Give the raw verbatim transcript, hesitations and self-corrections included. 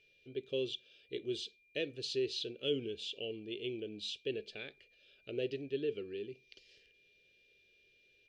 because it was emphasis and onus on the England spin attack, and they didn't deliver really.